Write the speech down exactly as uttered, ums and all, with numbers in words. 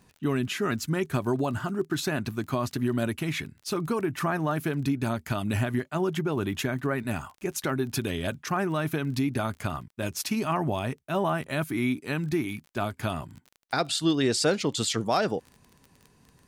Your insurance may cover one hundred percent of the cost of your medication, so go to try life M D dot com to have your eligibility checked right now. Get started today at try life M D dot com. That's T R Y L I F E M D dot com. Absolutely essential to survival.